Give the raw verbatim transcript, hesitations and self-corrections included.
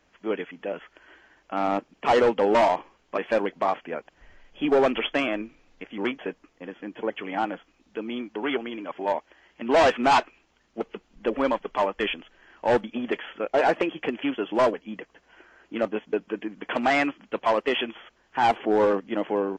good if he does, uh, titled The Law by Cedric Bastiat. He will understand, if he reads it and is intellectually honest, the mean, the real meaning of law. And law is not with the, the whim of the politicians. All the edicts, uh, I, I think he confuses law with edict. You know, the, the, the, the commands the politicians have for, you know, for